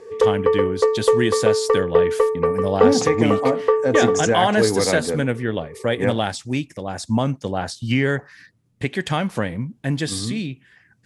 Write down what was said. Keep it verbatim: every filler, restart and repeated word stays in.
time to do is just reassess their life, you know, in the last yeah, week. An, uh, that's yeah, exactly an honest assessment of your life, right? Yeah. In the last week, the last month, the last year. Pick your time frame and just mm-hmm. see,